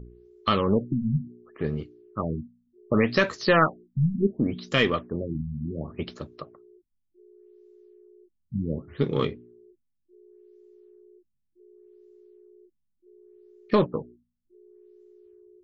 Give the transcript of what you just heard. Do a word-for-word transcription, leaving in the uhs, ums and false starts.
あの、普通に。はい。めちゃくちゃ、よく行きたいわってなるのは駅だった。もう、すごい。京都。